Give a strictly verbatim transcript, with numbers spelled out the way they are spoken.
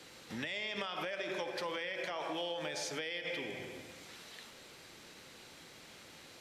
Nema velikog čoveka u ovome svetu